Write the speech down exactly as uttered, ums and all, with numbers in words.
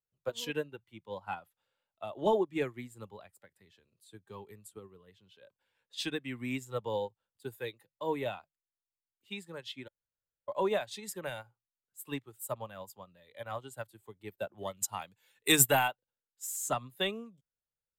but mm-hmm. shouldn't the people have? Uh, what would be a reasonable expectation to go into a relationship? Should it be reasonable to think, oh yeah, he's gonna cheat, or oh yeah, she's gonna sleep with someone else one day, and I'll just have to forgive that one time? Is that something